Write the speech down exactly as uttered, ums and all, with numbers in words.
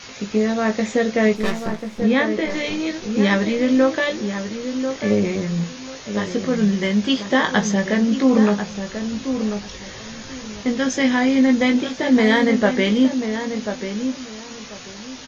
que quedaba acá cerca de casa. Y antes de ir y abrir el local, eh, pasé por el dentista a sacar un turno. Entonces ahí en el dentista me dan el papelito, me dan el papelito.